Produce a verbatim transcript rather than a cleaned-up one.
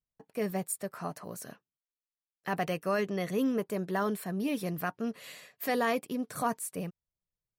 abgewetzte Korthose. Aber der goldene Ring mit dem blauen Familienwappen verleiht ihm trotzdem